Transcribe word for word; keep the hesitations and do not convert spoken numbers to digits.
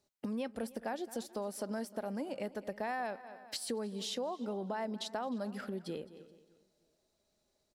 Мне просто кажется, что, с одной стороны, это такая все еще голубая мечта у многих людей.